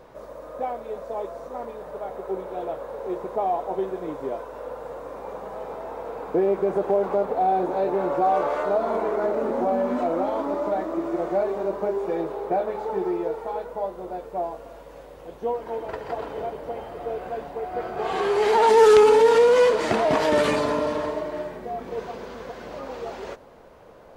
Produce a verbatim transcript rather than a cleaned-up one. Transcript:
Down the inside, slamming into the back of Bulingala is the car of Indonesia. Big disappointment as Adrian Zard slowly making his way around the track. He's going to go into the pits. There's damage to the uh, side parts of that car. And during all that time, we had a change to third place for a second one.